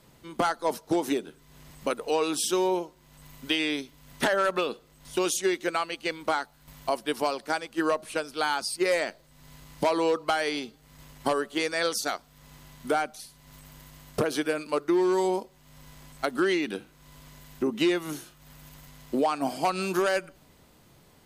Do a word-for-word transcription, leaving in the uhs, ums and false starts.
impact of COVID, but also the terrible socioeconomic impact of the volcanic eruptions last year, followed by Hurricane Elsa, that President Maduro agreed to give one hundred